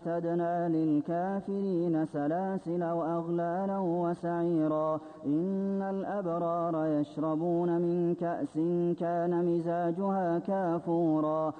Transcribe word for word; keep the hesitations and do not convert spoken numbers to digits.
أعتدنا للكافرين سلاسل وأغلالا وسعيرا إن الأبرار يشربون من كأس كان مزاجها كافورا